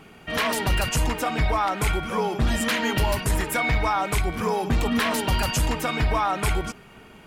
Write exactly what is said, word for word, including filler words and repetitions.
Bros, Makachuku, tell me why I no go blow. Please give me one visit, tell me why I no go blow. Miko Bros, Makachuku, tell me why I no go blow.